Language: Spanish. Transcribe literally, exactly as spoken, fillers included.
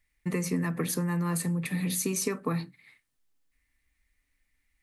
Si una persona no hace mucho ejercicio, pues